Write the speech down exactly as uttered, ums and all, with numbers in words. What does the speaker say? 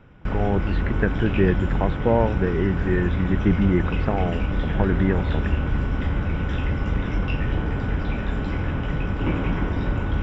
qu'on discute un peu des, des transports des, et des, des billets. Comme ça, on, on prend le billet ensemble.